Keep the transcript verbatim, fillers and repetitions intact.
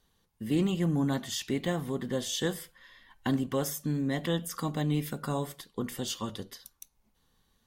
Wenige Monate später wurde das Schiff an die Boston Metals Company verkauft und verschrottet.